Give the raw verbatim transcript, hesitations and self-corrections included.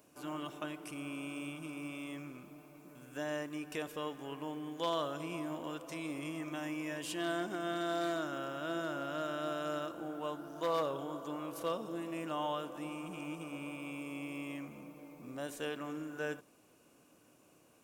الحكيم ذلك فضل الله يؤتيه من يشاء والله ذو الفضل العظيم مثل الذين